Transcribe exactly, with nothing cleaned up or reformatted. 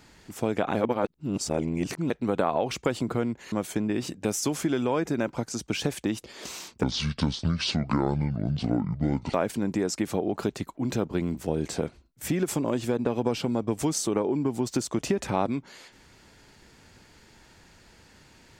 Folge hätten wir da auch sprechen können, finde ich, dass so viele Leute in der Praxis beschäftigt, dass ich das nicht so gerne in unserer übergreifenden D S G V O-Kritik unterbringen wollte. Viele von euch werden darüber schon mal bewusst oder unbewusst diskutiert haben.